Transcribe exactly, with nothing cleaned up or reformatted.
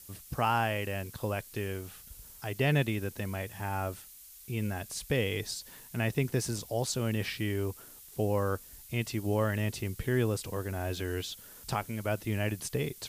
pride and collective identity that they might have in that space. And I think this is also an issue for anti-war and anti-imperialist organizers talking about the United States,